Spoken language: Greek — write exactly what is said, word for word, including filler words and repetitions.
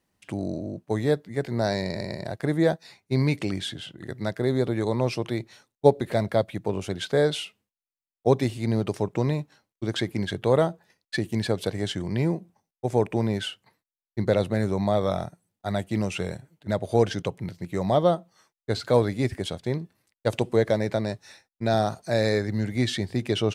του ΠΟΓΕ για την ε, ακρίβεια ή μη κλήσεις. Για την ακρίβεια το γεγονός ότι κόπηκαν κάποιοι ποδοσφαιριστές, ό,τι έχει γίνει με το Φορτούνι, που δεν ξεκίνησε τώρα, ξεκίνησε από τις αρχές Ιουνίου. Ο Φορτούνης την περασμένη εβδομάδα ανακοίνωσε την αποχώρηση του από την εθνική ομάδα. Ουσιαστικά οδηγήθηκε σε αυτήν. Και αυτό που έκανε ήταν να ε, δημιουργήσει συνθήκες ώστε